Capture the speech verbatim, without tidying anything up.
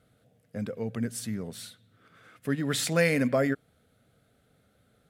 and to open its seals. For you were slain, and by your